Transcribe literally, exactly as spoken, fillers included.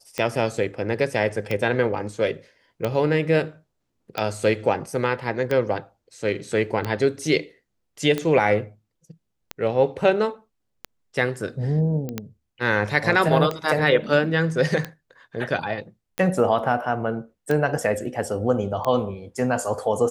小小的水盆，那个小孩子可以在那边玩水，然后那个呃水管是吗？它那个软水水管它就接接出来，然后喷哦，这样子嗯，啊，他看哦，到摩托车他这样这样他也喷这样子，很可爱啊。这样子哦，他他们就是那个小孩子一开始问你，然后你就那时候拖着